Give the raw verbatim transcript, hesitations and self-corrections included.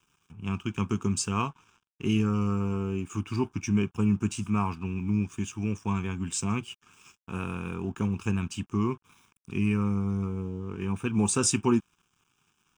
Il y a un truc un peu comme ça. Et euh, il faut toujours que tu prennes une petite marge. Donc nous, on fait souvent fois un virgule cinq, euh, au cas où on traîne un petit peu. Et, euh, et en fait, bon, ça c'est pour les